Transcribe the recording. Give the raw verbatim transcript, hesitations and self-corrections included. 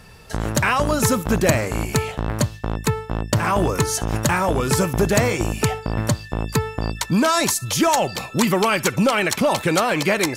Hours of the day. Hours, hours of the day. Nice job! We've arrived at nine o'clock and I'm getting